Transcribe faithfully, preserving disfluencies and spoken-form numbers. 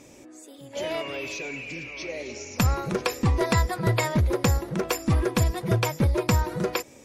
Generation D Js.